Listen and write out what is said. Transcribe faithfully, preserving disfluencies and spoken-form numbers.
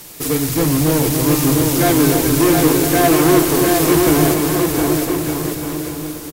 Organizziamo un nuovo prodotto fiscale, dependiendo da cada voto.